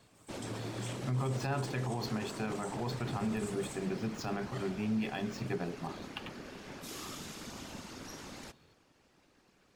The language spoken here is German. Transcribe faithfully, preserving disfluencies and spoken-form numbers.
Im Konzert der Großmächte war Großbritannien durch den Besitz seiner Kolonien die einzige Weltmacht.